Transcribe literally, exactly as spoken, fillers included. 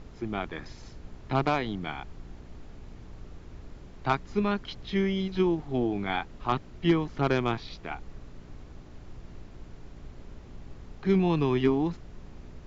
妻です。ただいま竜巻注意情報が発表されました。雲の様子